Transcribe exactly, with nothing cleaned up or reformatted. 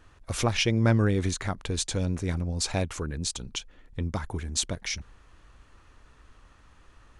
A flashing memory of his captors turned the animal's head for an instant in backward inspection.